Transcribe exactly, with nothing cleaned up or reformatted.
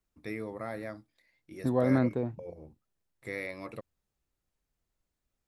contigo, Brian, y espero Igualmente. que en otra